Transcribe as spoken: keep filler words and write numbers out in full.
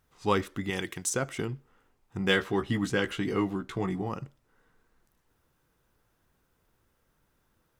life began at conception, and therefore he was actually over twenty-one.